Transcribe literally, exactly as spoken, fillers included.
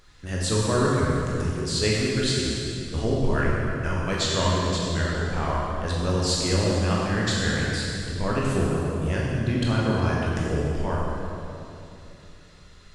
and had so far recovered that they could safely proceed. The whole party, now quite strong in its numerical power, as well as skill and mountaineer experience, departed forward, and in due time arrived at the old park.